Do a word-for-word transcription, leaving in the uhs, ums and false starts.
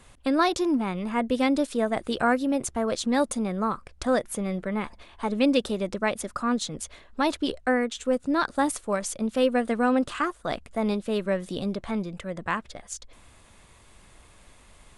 Enlightened men had begun to feel that the arguments by which Milton and Locke, Tillotson and Burnet had vindicated the rights of conscience might be urged with not less force in favor of the Roman Catholic than in favor of the Independent or the Baptist.